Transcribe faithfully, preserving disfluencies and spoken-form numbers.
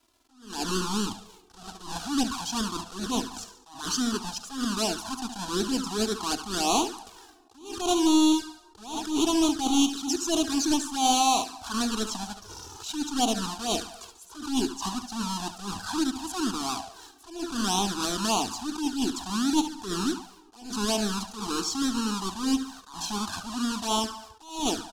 나물이 한 번 다시 한번 이거 맛있는 거 다 식사하는데 살짝 좀 얘기해 드려야 될 것 같아요. 사람이 대학교 일 학년 딸이 기숙사를 가시겠어. 밤을 들어 집에서 푹 쉴 줄 알았는데 스터디 자격증 있는 것도 하루를 퇴사한 거야. 삼 일 동안 영화, 설거지, 전복 등 딸이 좋아하는 음식들 열심히 해주는데도 아쉬운 가족입니다. 네,